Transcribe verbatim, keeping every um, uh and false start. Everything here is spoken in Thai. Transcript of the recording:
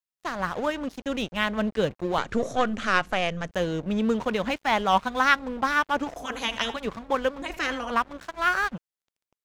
สาระเว้ยมึงคิดดูดิงานวันเกิดกูอะทุกคนพาแฟนมาเจอมีมึงคนเดียวให้แฟนรอข้างล่างมึงบ้าป่ะทุกคนแฮงเอาท์กันอยู่ข้างบนแล้วมึงให้แฟนรอรับมึงข้างล่าง